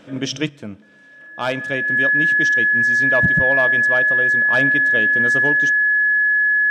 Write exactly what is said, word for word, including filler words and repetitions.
Bestritten. Eintreten wird nicht bestritten. Sie sind auf die Vorlage in zweiter Lesung eingetreten. Das erfolgte